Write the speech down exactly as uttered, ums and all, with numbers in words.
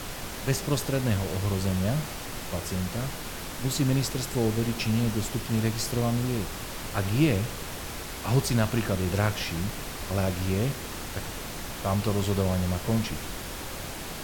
bezprostredného ohrozenia pacienta, musí ministerstvo overiť, či nie je dostupný registrovaný liek. Ak je, a hoci napríklad je drahší, ale ak je, tak tamto rozhodovanie má končiť.